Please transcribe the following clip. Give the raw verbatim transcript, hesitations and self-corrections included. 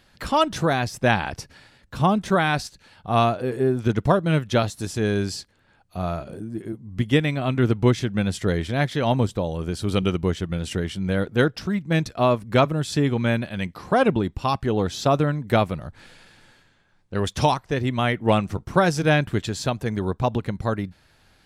Contrast that. Contrast uh, the Department of Justice's uh, beginning under the Bush administration. Actually, almost all of this was under the Bush administration. Their, their treatment of Governor Siegelman, an incredibly popular Southern governor. There was talk that he might run for president, which is something the Republican Party